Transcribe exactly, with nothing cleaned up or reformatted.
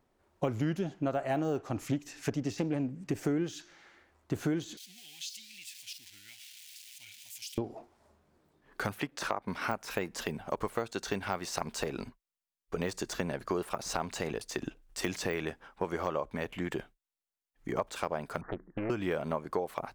at lytte, når der er noget konflikt, fordi det simpelthen det føles det føles uoverstigeligt at skulle høre og, og forstå. Konflikttrappen har tre trin, og på første trin har vi samtalen. På næste trin er vi gået fra samtale til tiltale, hvor vi holder op med at lytte. Vi optrapper en konflikt yderligere, når vi går fra